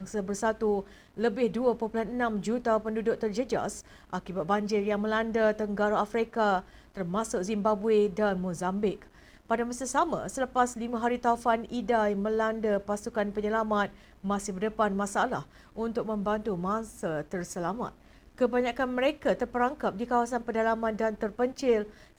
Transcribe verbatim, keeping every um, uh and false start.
Bersatu, lebih dua perpuluhan enam juta penduduk terjejas akibat banjir yang melanda Tenggara Afrika termasuk Zimbabwe dan Mozambik. Pada masa sama, selepas lima hari taufan Idai melanda, pasukan penyelamat masih berdepan masalah untuk membantu mangsa terselamat. Kebanyakan mereka terperangkap di kawasan pedalaman dan terpencil